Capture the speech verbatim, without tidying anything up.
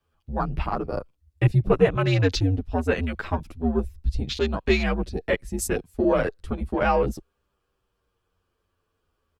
one part of it. If you put that money in a term deposit and you're comfortable with potentially not being able to access it for twenty-four hours